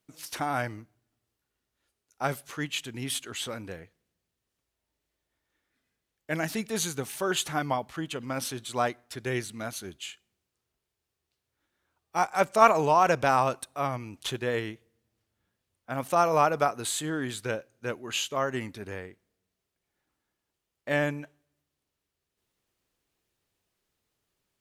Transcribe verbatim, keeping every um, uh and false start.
time I've preached an Easter Sunday. And I think this is the first time I'll preach a message like today's message. I, I've thought a lot about um, today, and I've thought a lot about the series that, that we're starting today. And